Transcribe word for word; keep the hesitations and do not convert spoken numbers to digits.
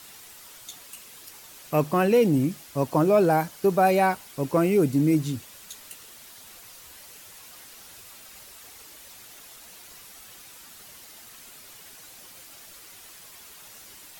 ọ̀kan lénìí ọ̀kan lọ́la tó bá yá ọ̀kan yóò di méjì.